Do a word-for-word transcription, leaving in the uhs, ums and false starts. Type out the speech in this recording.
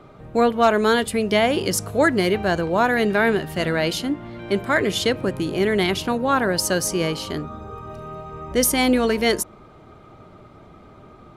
World Water Monitoring Day is coordinated by the Water Environment Federation in partnership with the International Water Association. This annual event